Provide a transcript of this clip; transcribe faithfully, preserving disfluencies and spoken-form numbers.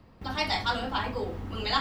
แล้วใครจ่ายค่ารถไฟฟ้าให้กูมึงไหมล่ะ